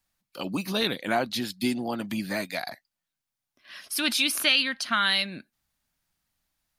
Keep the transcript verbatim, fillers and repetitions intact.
a week later, and I just didn't want to be that guy. So would you say your time